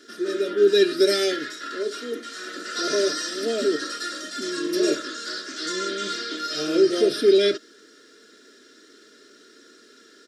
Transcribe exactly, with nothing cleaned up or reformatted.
Filha da puta zdrav. A ušo si lepo.